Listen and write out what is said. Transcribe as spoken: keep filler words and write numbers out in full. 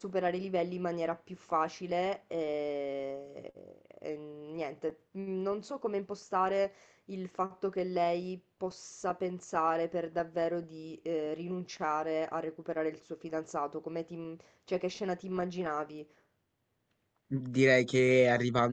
superare i livelli in maniera più facile e, e niente, non so come impostare il fatto che lei possa pensare per davvero di eh, rinunciare a recuperare il suo fidanzato, come ti, cioè che scena ti immaginavi? Direi che arrivando